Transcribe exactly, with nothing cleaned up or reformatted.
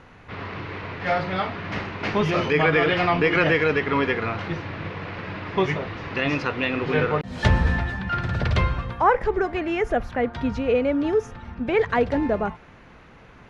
क्या इसका नाम? हो सर, देख रहे देख रहे देख रहे देख रहे देख रहे मैं देख रहा हो सर, जाएंगे साथ में आएंगे। और खबरों के लिए सब्सक्राइब कीजिए N M news, bell icon दबा।